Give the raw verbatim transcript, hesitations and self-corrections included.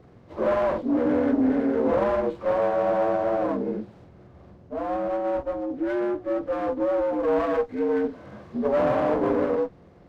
Красными волосками на банкете табураки, главы